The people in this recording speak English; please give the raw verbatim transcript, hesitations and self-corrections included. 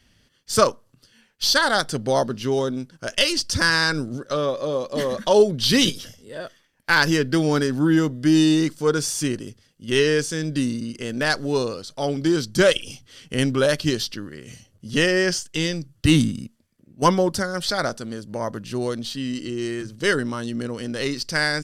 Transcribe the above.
So, shout out to Barbara Jordan, an H-Time uh, uh, uh, O G. Yep. Out here doing it real big for the city. Yes, indeed. And that was on this day in Black history. Yes, indeed. One more time, shout out to Miss Barbara Jordan. She is very monumental in the H-Times.